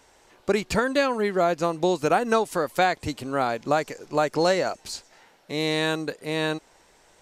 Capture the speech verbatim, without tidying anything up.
But he turned down re-rides on bulls that I know for a fact he can ride, like like layups. And and